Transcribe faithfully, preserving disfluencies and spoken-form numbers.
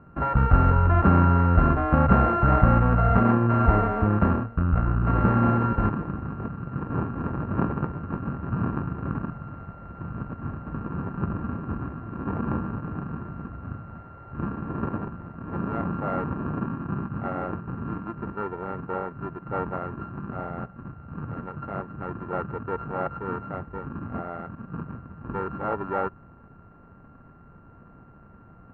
There's all the yards